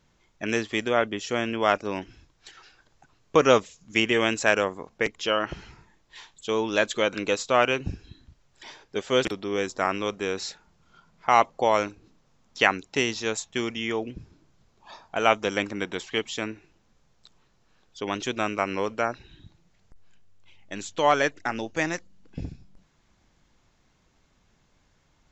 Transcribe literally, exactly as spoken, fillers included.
In this video, I'll be showing you how to put a video inside of a picture. So let's go ahead and get started. The first thing to do is download this app called Camtasia Studio. I'll have the link in the description. So once you're done, download that, install it and open it.